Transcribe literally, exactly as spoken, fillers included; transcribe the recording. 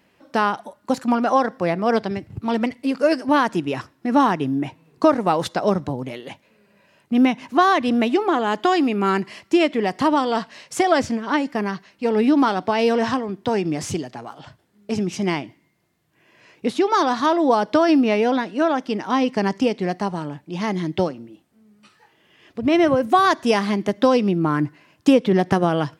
Koska me olemme orpoja, me odotamme, me olemme vaativia, me vaadimme korvausta orpoudelle. Niin me vaadimme Jumalaa toimimaan tietyllä tavalla sellaisena aikana, jolloin Jumala ei ole halunnut toimia sillä tavalla. Esimerkiksi näin. Jos Jumala haluaa toimia jollakin aikana tietyllä tavalla, niin hänhän toimii. Mutta me emme voi vaatia häntä toimimaan tietyllä tavalla